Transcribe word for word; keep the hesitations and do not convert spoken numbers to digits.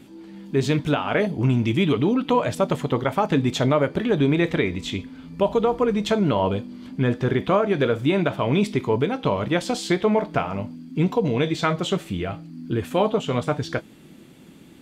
L'esemplare, un individuo adulto, è stato fotografato il diciannove aprile duemilatredici, poco dopo le diciannove, nel territorio dell'azienda faunistico-venatoria Sasseto Mortano, in comune di Santa Sofia. Le foto sono state scattate